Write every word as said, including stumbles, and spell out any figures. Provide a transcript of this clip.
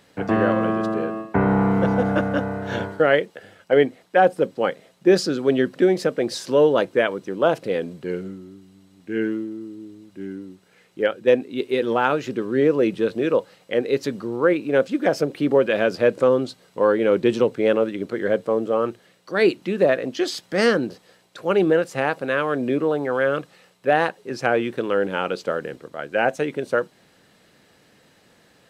to figure out what I just did. Right? I mean, that's the point. This is when you're doing something slow like that with your left hand, do, do, do, you know, then it allows you to really just noodle. And it's a great, you know, if you've got some keyboard that has headphones or, you know, digital piano that you can put your headphones on, great, do that. And just spend twenty minutes, half an hour noodling around. That is how you can learn how to start improvise. That's how you can start